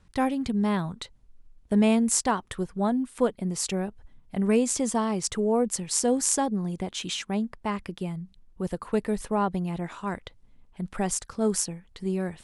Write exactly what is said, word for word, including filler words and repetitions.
Starting to mount, the man stopped with one foot in the stirrup and raised his eyes towards her so suddenly that she shrank back again, with a quicker throbbing at her heart, and pressed closer to the earth.